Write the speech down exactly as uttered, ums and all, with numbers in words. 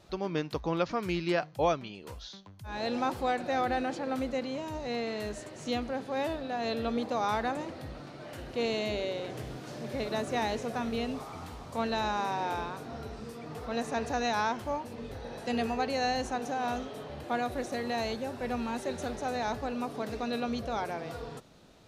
momentos con la familia o amigos. El más fuerte ahora en nuestra lomitería es, siempre fue el lomito árabe, que, que gracias a eso también con la, con la salsa de ajo, tenemos variedad de salsas para ofrecerle a ellos, pero más el salsa de ajo es el más fuerte con el lomito árabe.